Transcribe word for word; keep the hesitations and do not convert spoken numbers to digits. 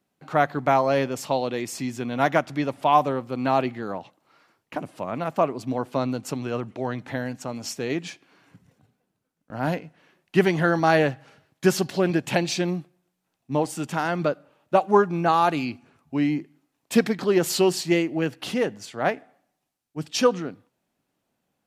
Nutcracker Ballet this holiday season, and I got to be the father of the naughty girl. Kind of fun. I thought it was more fun than some of the other boring parents on the stage. Right? Giving her my disciplined attention most of the time, but that word naughty we typically associate with kids, right? With children.